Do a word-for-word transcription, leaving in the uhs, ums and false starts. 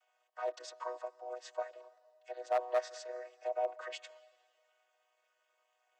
I disapprove of boys fighting. It is unnecessary and unchristian.